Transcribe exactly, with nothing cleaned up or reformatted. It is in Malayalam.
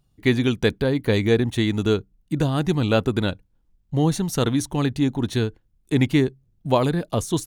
പാക്കേജുകൾ തെറ്റായി കൈകാര്യം ചെയ്യുന്നത് ഇതാദ്യമല്ലാത്തതിനാൽ മോശം സർവീസ് ക്വാളിറ്റിയെക്കുറിച്ച് എനിക്ക് വളരെ അസ്വസ്ഥതയുണ്ട്.